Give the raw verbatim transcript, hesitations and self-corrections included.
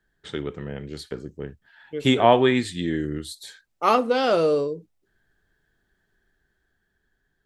actually with a man, just physically. You're he always used. Although